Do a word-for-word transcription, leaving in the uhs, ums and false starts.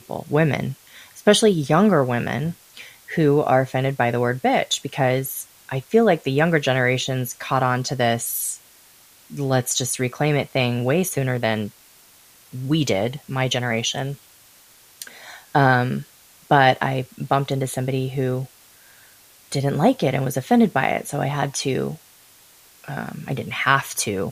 people, women, especially younger women who are offended by the word bitch, because I feel like the younger generations caught on to this let's just reclaim it thing way sooner than we did, my generation. Um, but I bumped into somebody who didn't like it and was offended by it. So I had to, um, I didn't have to,